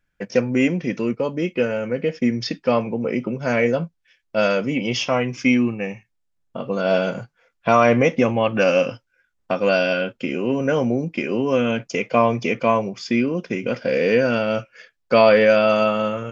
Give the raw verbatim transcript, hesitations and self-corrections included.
Châm biếm thì tôi có biết ờ, mấy cái phim sitcom của Mỹ cũng hay lắm. Ờ, ví dụ như Seinfeld nè, hoặc là How I Met Your Mother, hoặc là kiểu nếu mà muốn kiểu ờ, trẻ con trẻ con một xíu thì có thể ờ, coi